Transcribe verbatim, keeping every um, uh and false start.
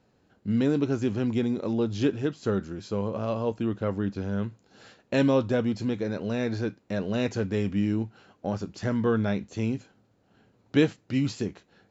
mainly because of him getting a legit hip surgery. So a healthy recovery to him. M L W to make an Atlanta Atlanta debut on September nineteenth. Biff Busick